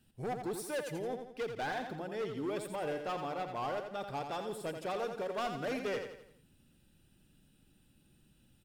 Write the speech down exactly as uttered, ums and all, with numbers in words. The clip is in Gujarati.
હું ગુસ્સે છું કે બેંક મને યુએસમાં રહેતા મારા બાળકના ખાતાનું સંચાલન કરવા નહીં દે.